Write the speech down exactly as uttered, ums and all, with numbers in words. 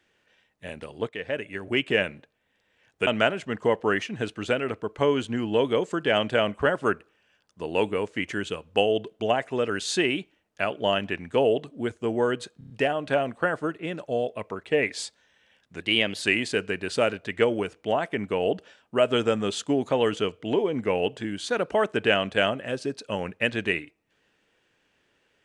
And a look ahead at your weekend. The Town Management Corporation has presented a proposed new logo for downtown Cranford. The logo features a bold black letter C outlined in gold with the words Downtown Cranford in all uppercase. The D M C said they decided to go with black and gold rather than the school colors of blue and gold to set apart the downtown as its own entity.